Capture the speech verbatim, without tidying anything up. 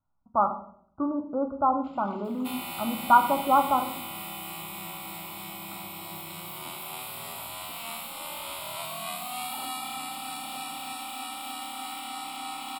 तुम्ही एक तारीख सांगलेली आणि ताच्या त्या तारीख